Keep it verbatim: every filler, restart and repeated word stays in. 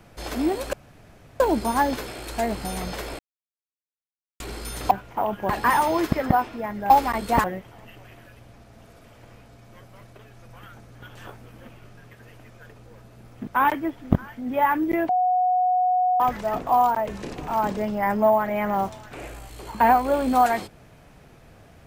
Man, go buy her hand. Teleport. I always get lucky on the. Oh my god. I just, yeah, I'm just. Oh, the, oh, I, oh, dang it, I'm low on ammo. I don't really know what I.